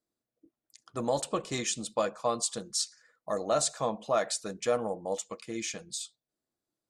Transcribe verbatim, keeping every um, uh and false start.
The multiplications by constants are less complex than general multiplications.